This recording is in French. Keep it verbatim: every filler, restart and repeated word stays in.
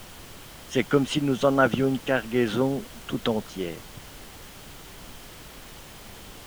C'est comme si nous en avions une cargaison tout entière.